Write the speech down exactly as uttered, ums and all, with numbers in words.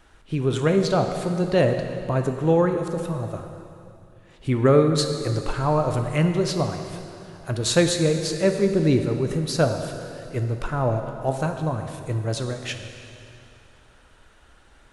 He was raised up from the dead by the glory of the Father. He rose in the power of an endless life and associates every believer with himself in the power of that life in resurrection.